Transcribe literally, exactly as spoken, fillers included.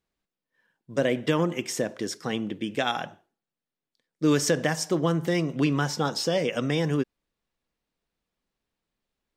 But I don't accept his claim to be God. Lewis said, that's the one thing we must not say. A man who